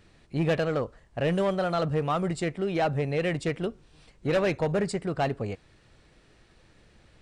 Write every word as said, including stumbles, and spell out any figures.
ఈ ఘటనలో రెండు వందల నలభై మామిడి చెట్లు, యాభై నేరేడు చెట్లు, ఇరవై కొబ్బరి చెట్లు కాలిపోయాయి.